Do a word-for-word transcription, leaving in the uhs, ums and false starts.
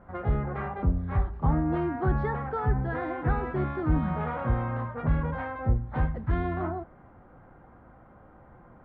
Ogni voce ascolto e non sei tu.